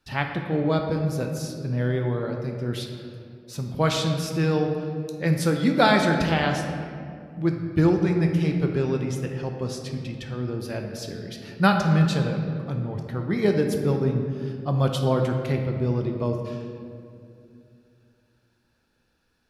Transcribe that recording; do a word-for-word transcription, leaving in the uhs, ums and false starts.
tactical weapons. That's an area where I think there's some questions still. And so you guys are tasked with building the capabilities that help us to deter those adversaries. Not to mention a, a North Korea that's building a much larger capability, both